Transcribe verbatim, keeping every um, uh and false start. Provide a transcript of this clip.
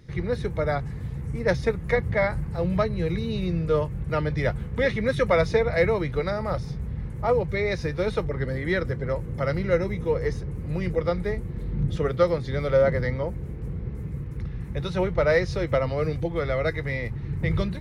al gimnasio para ir a hacer caca a un baño lindo. No, mentira. Voy al gimnasio para hacer aeróbico, nada más. Hago pesa y todo eso porque me divierte, pero para mí lo aeróbico es muy importante, sobre todo considerando la edad que tengo. Entonces voy para eso y para mover un poco. La verdad que me encontré